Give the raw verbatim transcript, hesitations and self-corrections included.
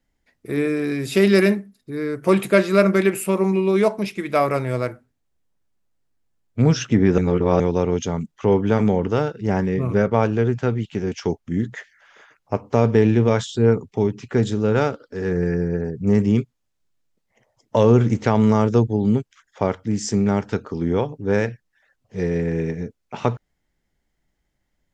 e, şeylerin, e, politikacıların böyle bir sorumluluğu yokmuş gibi davranıyorlar. Muş gibi davranıyorlar hocam. Problem orada. Yani Hı. veballeri tabii ki de çok büyük. Hatta belli başlı politikacılara eee, ne diyeyim ağır ithamlarda bulunup farklı isimler takılıyor ve eee hak